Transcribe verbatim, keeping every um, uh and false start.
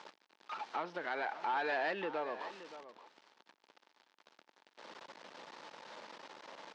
قصدك على على اقل درجة.